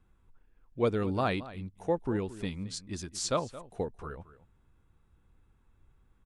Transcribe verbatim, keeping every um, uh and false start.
whether light in corporeal things is itself corporeal,